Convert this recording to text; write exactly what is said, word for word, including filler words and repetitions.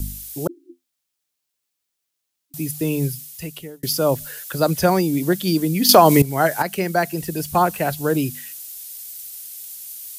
these things, take care of yourself. Because I'm telling you, Ricky, even you saw me more. I, I came back into this podcast ready